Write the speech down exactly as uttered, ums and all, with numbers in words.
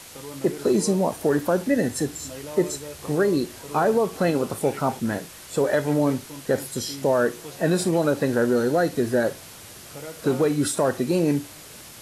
It plays in what, forty-five minutes. It's it's great. I love playing with the full complement, so everyone gets to start. And this is one of the things I really like, is that the way you start the game,